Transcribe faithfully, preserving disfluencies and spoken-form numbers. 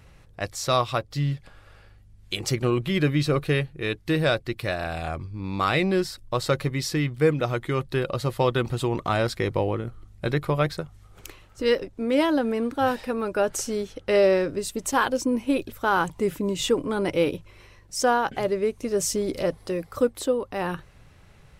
at så har de en teknologi, der viser, okay, det her, det kan mines, og så kan vi se, hvem der har gjort det, og så får den person ejerskab over det. Er det korrekt, så? Så mere eller mindre kan man godt sige, øh, hvis vi tager det sådan helt fra definitionerne af, så er det vigtigt at sige, at øh, krypto er